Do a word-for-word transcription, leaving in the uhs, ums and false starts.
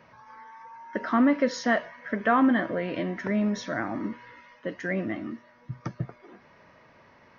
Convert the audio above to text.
The comic is set predominantly in Dream's realm, the Dreaming.